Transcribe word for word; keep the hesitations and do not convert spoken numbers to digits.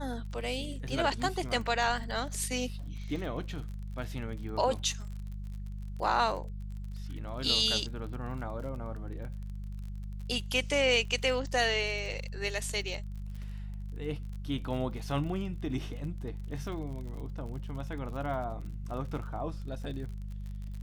Ah, por ahí. Es Tiene bastantes larguísima. temporadas, ¿no? Sí. Tiene ocho, para si no me equivoco. Ocho. Wow. Sí, no, y los y... capítulos duran una hora, una barbaridad. ¿Y qué te, qué te gusta de, de la serie? Es que como que son muy inteligentes. Eso como que me gusta mucho. Me hace acordar a, a Doctor House, la serie.